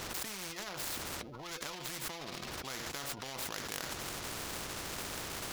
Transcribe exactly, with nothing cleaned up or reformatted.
C E S with an L G phone. Like, that's boss right there.